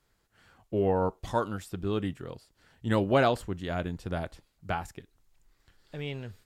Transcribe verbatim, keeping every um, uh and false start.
or partner stability drills. You know, what else would you add into that basket? I mean,